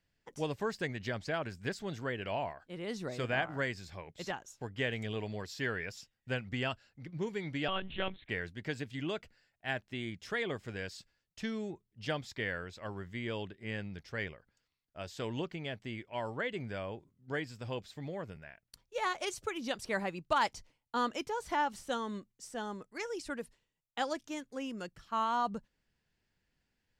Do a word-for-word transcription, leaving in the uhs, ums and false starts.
Well, the first thing that jumps out is this one's rated R. It is rated R. So that R. raises hopes. It does. For getting a little more serious than beyond, moving beyond jump scares. Because if you look at the trailer for this, two jump scares are revealed in the trailer. Uh, so looking at the R rating, though, raises the hopes for more than that. Yeah, it's pretty jump scare heavy, but um, it does have some some really sort of elegantly macabre